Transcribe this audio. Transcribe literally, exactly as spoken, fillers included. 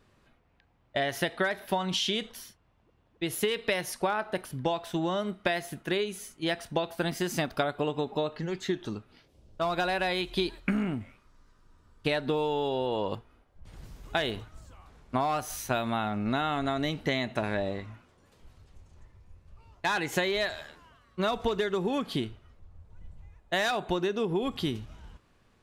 É, Secret Phone Cheat. P C, P S quatro, Xbox One, P S três e Xbox trezentos e sessenta. O cara colocou aqui no título. Então a galera aí que... que é do... Aí. Nossa, mano. Não, não, nem tenta, velho. Cara, isso aí é... Não é o poder do Hulk? É, o poder do Hulk.